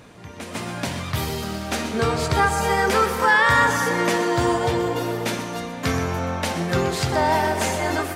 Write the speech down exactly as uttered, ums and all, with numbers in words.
Não está sendo fácil. Não está sendo